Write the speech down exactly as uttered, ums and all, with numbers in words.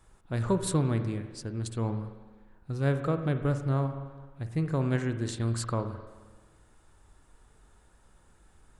"I hope so, my dear," said Mister Omer. "As I have got my breath now, I think I'll measure this young scholar."